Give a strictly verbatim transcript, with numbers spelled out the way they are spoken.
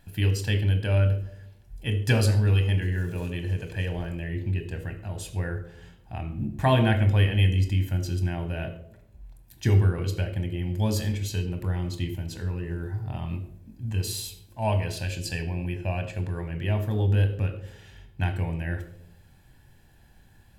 the field's taking a dud, it doesn't really hinder your ability to hit the pay line there. You can get different elsewhere. Um, probably not going to play any of these defenses now that Joe Burrow is back in the game. Was interested in the Browns defense earlier um, this August, I should say, when we thought Joe Burrow may be out for a little bit, but not going there.